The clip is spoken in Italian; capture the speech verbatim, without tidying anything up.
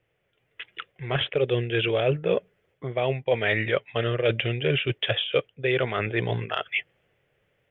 Mastro Don Gesualdo va un po' meglio, ma non raggiunge il successo dei romanzi mondani.